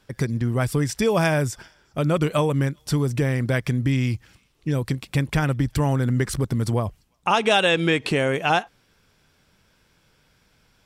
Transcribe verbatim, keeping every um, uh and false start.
couldn't do, right? So he still has another element to his game that can be, you know, can can kind of be thrown in the mix with him as well. I got to admit, Kerry, I